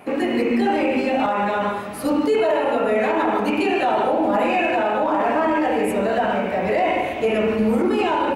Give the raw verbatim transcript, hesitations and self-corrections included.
நிற்க வேண்டிய ஆனா சுத்தி வரவங்க வேணா நான் உதிக்கிறதாகவும் மறையறதாகவும் அழகான கதையை சொல்லலாமே தவிர எனக்கு முழுமையாக